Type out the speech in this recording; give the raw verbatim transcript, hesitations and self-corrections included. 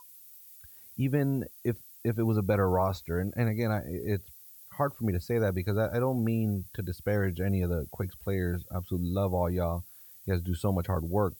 even if if it was a better roster. And and again, I, it's hard for me to say that because I, I don't mean to disparage any of the Quakes players. I absolutely love all y'all. You guys do so much hard work.